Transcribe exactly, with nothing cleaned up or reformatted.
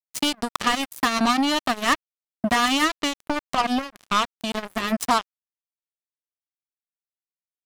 पछि दुखाइ सामान्यतया दायाँ पेटको तल्लो भागतिर जान्छ।